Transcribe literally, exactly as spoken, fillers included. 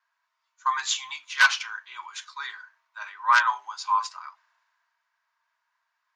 From its unique gesture, it was clear that a rhino was hostile.